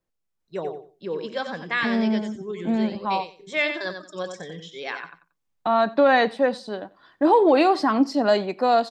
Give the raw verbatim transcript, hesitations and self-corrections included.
有有一个很大的那个出入，就是因为有些人可能不怎么诚实呀。呃，对，确实。然后我又想起了一个